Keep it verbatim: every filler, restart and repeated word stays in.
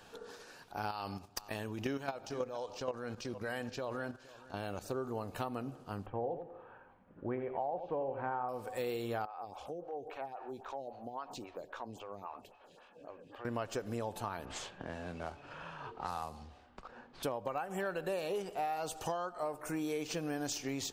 Um, and we do have two adult children, two grandchildren, and a third one coming, I'm told. We also have a, uh, a hobo cat we call Monty that comes around uh, pretty much at meal times. And uh, um, so, but I'm here today as part of Creation Ministries